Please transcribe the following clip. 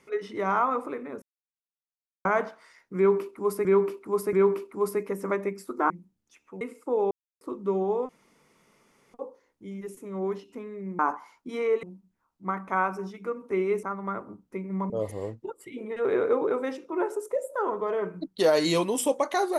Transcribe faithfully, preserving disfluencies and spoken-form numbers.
colegial, eu falei, meu, ver o que, que você vê, o que, que você vê, o que, que você quer, você vai ter que estudar. Tipo, ele foi, estudou, e assim, hoje tem. E ele, uma casa gigantesca, numa, tem uma. Uhum. Assim, eu, eu, eu vejo por essas questões. Agora. Que aí eu não sou pra casar.